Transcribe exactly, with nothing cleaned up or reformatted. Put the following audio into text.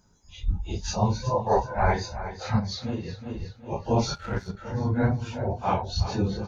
It's also organized, transmitted, or postcard program for our students.